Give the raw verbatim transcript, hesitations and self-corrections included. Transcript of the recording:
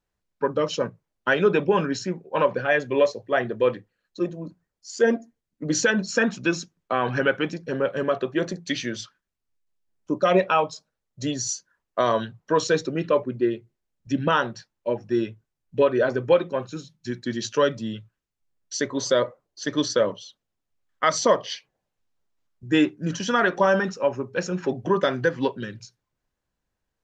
production. And you know the bone receive one of the highest blood supply in the body. So it will send, be sent, sent to this um, hematopoietic, hematopoietic tissues to carry out this um, process to meet up with the demand of the body as the body continues to, to destroy the sickle cell sickle cells. As such, the nutritional requirements of a person for growth and development